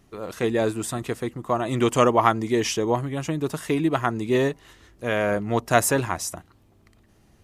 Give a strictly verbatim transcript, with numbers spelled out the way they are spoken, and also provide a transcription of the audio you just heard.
خیلی از دوستان که فکر میکنن این دوتا رو با همدیگه اشتباه میگن، چون این دوتا خیلی به همدیگه متصل هستن.